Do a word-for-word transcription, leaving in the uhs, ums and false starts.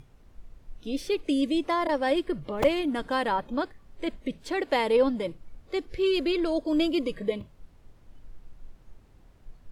किश टीवी धारावाहिक बड़े नकारात्मक ते पिच्छड़ पैरे होंदे न ते फ्ही बी लोक उ'नें गी दिखदे न।